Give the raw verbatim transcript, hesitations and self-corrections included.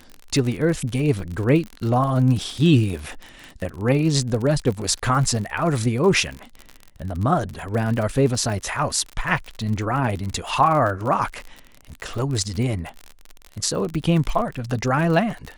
till the earth gave a great long heave that raised the rest of Wisconsin out of the ocean, and the mud around our Favosite's house packed and dried into hard rock and closed it in, and so it became part of the dry land.